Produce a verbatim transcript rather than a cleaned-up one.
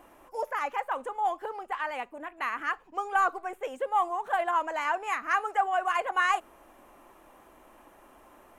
กูสายแค่สองชั่วโมงคือมึงจะอะไรกับกูนักหนาฮะมึงรอกูเป็นสี่ชั่วโมงกูก็เคยรอมาแล้วเนี่ยฮะมึงจะโวยวายทำไม